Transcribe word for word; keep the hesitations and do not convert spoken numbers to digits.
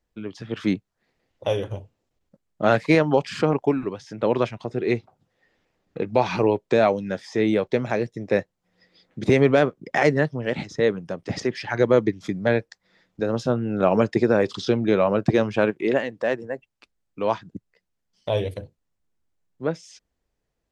اللي بتسافر فيه. ايوه فاهم. انا كده ما بقعدش الشهر كله، بس انت برضه عشان خاطر ايه، البحر وبتاع والنفسيه، وبتعمل حاجات انت بتعمل بقى قاعد هناك من غير حساب، انت ما بتحسبش حاجه بقى بين- في دماغك. ده انا مثلا لو عملت كده هيتخصم لي، لو عملت كده مش عارف ايه، لا انت قاعد هناك لوحدك. ايوه فاهم. بس.